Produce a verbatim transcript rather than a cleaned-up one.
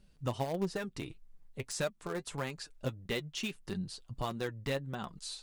The hall was empty, except for its ranks of dead chieftains upon their dead mounts.